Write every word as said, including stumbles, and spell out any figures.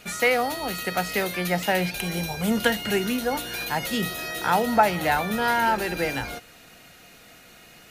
paseo, este paseo que ya sabes que de momento es prohibido, aquí, a un baile, a una verbena.